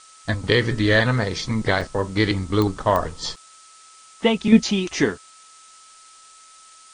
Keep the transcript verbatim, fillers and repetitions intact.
and David the animation guy for getting blue cards. Thank you, teacher.